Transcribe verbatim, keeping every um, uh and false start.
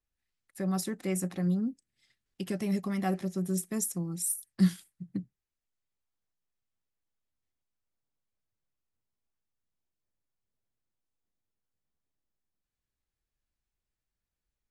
Foi uma surpresa pra mim e que eu tenho recomendado pra todas as pessoas.